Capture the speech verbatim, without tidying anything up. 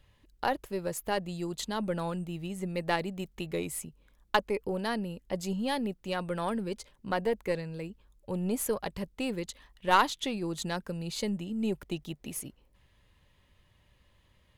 ਅਰਥਵਿਵਸਥਾ ਦੀ ਯੋਜਨਾ ਬਣਾਉਣ ਦੀ ਵੀ ਜ਼ਿੰਮੇਦਾਰੀ ਦਿੱਤੀ ਗਈ ਸੀ ਅਤੇ ਉਨ੍ਹਾਂ ਨੇ ਅਜਿਹੀਆਂ ਨੀਤੀਆਂ ਬਣਾਉਣ ਵਿੱਚ ਮਦਦ ਕਰਨ ਲਈ ਉੱਨੀ ਸੌ ਅਠੱਤੀ ਵਿੱਚ ਰਾਸ਼ਟਰੀ ਯੋਜਨਾ ਕਮਿਸ਼ਨ ਦੀ ਨਿਯੁਕਤੀ ਕੀਤੀ ਸੀ।